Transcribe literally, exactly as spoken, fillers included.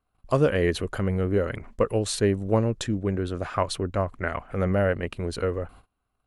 Other aides were coming or going, but all save one or two windows of the house were dark now, and the merry-making was over.